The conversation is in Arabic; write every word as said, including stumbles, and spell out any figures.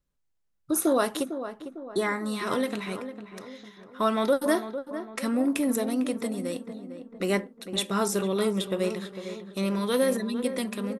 بص هو اكيد، يعني هقول لك على حاجه. هو الموضوع ده كان ممكن زمان جدا يضايقني، بجد مش بهزر والله ومش ببالغ. يعني الموضوع ده زمان جدا كان